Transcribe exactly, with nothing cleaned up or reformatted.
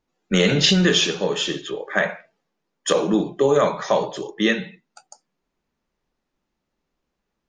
年轻的时候是左派，走路都要靠左边。